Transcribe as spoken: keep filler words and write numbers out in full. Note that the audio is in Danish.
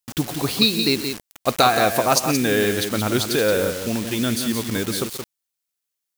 du kunne gå helt ind, og der er forresten, øh, hvis man har lyst til at bruge nogle griner en timer på nettet, så